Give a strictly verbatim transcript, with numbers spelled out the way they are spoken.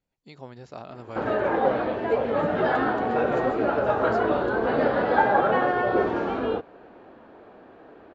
Inconvenience are unavoidable.